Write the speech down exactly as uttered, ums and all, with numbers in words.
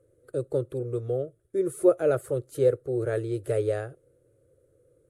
un contournement une fois à la frontière pour rallier Gaya.